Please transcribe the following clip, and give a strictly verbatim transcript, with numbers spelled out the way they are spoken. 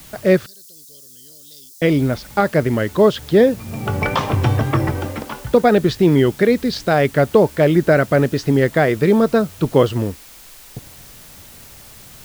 Έφερε τον κορονοϊό, λέει Έλληνας ακαδημαϊκός, και το Πανεπιστήμιο Κρήτης στα εκατό καλύτερα πανεπιστημιακά ιδρύματα του κόσμου.